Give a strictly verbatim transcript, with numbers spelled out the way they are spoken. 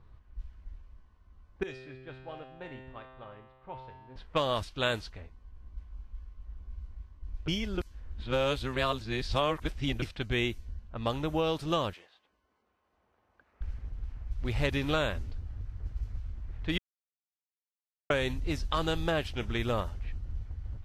This is just one of many pipelines crossing this vast landscape. Ile Zerzurialzis are enough to be among the world's largest. We head inland. To Ukraine is unimaginably large.